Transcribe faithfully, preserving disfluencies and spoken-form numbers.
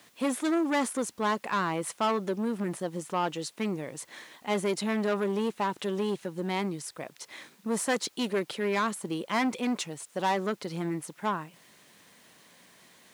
His little restless black eyes followed the movements of his lodger's fingers as they turned over leaf after leaf of the manuscript, with such eager curiosity and interest that I looked at him in surprise.